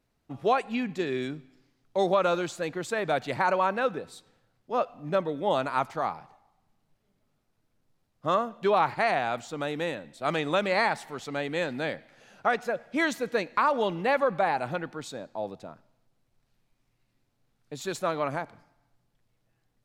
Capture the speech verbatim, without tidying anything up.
what you do or what others think or say about you. How do I know this? Well, number one, I've tried. Huh? Do I have some amens? I mean, let me ask for some amen there. All right, so here's the thing. I will never bat one hundred percent all the time. It's just not going to happen.